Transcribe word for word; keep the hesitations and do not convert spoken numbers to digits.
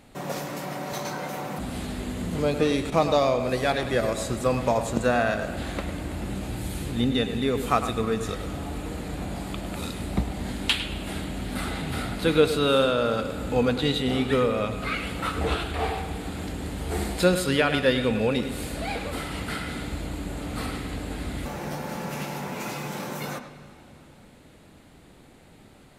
我们可以看到，我们的压力表始终保持在 零点六帕这个位置。这个是我们进行一个真实压力的一个模拟。